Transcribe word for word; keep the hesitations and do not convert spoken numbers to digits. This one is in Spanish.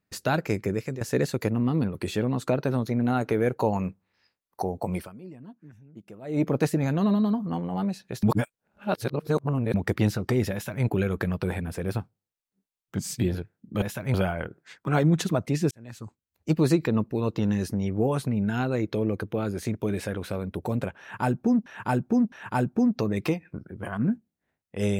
estar, que, que dejen de hacer eso, que no mamen, lo que hicieron los cárteles no tiene nada que ver con, con, con mi familia, ¿no? Uh-huh. Y que vaya y proteste y digan, no, no, no, no, no, no, no mames. Es, como que piensa, ok, o sea, está bien culero que no te dejen hacer eso. Pues sí, eso, está bien, o sea, bueno, hay muchos matices en eso. Y pues sí, que no, no tienes ni voz ni nada y todo lo que puedas decir puede ser usado en tu contra. Al punto, al punto, al punto de que, ¿verdad? Eh,